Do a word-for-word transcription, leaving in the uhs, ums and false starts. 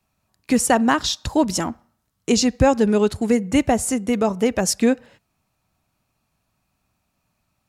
que ça marche trop bien. Et j'ai peur de me retrouver dépassée, débordée parce que